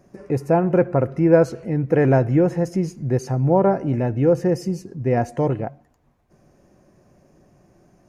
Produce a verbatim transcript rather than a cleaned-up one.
Están repartidas entre la Diócesis de Zamora y la Diócesis de Astorga.